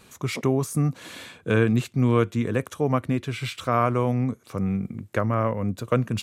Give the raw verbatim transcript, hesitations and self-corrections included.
gestoßen. Äh, nicht nur die elektromagnetische Strahlung von Gamma- und Röntgenstrahlung